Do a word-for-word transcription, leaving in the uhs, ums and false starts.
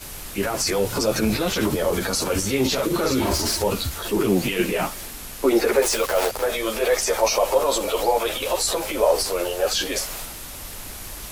i racją. Poza tym, dlaczego miałaby kasować zdjęcia ukazujące sport, który uwielbia? Po interwencji lokalnych mediów dyrekcja poszła po rozum do głowy i odstąpiła od zwolnienia trzydziestu.